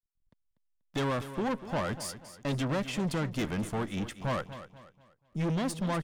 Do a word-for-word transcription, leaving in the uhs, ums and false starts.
There are four parts and directions are given for each part. You must mark